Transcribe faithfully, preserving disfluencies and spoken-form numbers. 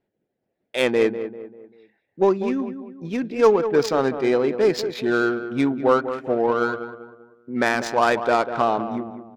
And it well, you you deal with this on a daily basis. You're you work for mass live dot com. You